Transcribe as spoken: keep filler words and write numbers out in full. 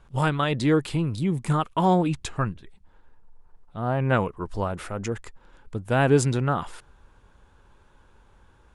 Why, my dear king, you've got all eternity." "I know it," replied Frederick, "but that isn't enough.